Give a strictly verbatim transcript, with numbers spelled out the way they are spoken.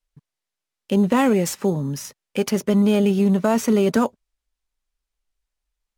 In various forms, it has been nearly universally adopted.